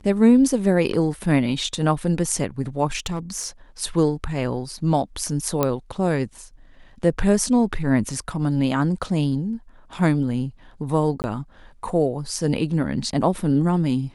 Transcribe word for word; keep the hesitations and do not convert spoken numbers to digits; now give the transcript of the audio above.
Their rooms are very ill-furnished and often beset with washtubs, swill pails, mops and soiled clothes. Their personal appearance is commonly unclean, homely, vulgar, coarse and ignorant, and often rummy.